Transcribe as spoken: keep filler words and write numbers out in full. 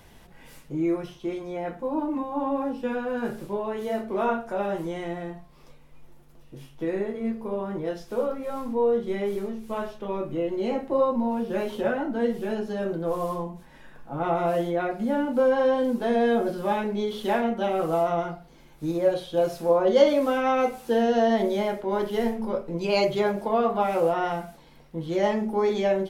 Już ci nie pomoże twoje plakanie. Cztery konie stoją w wozie, już płacz tobie nie pomoże, siadajże ze mną. A jak ja będę z wami siadała, jeszcze swojej matce nie, podzięko- nie dziękowała. Dziękuję